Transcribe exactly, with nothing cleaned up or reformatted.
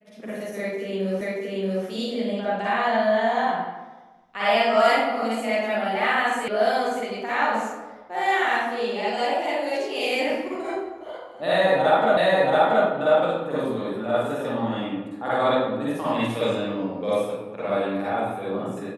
professor treino, treino meu filho, nem babá. Aí agora que eu comecei a trabalhar, freelancer e tal, falei, ah, filho, agora eu quero meu dinheiro. É, dá pra, é, dá pra, dá pra ter os dois, dá pra ser uma mãe. Agora, principalmente fazendo, gosta de trabalhar em casa, freelancer,